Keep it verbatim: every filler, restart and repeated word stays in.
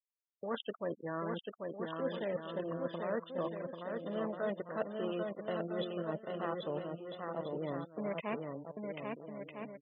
wash yarn, crochet a stitch with a large hook, and then I'm going to cut these and use them as tassels at the end. In your tack, in your tack, in your tack.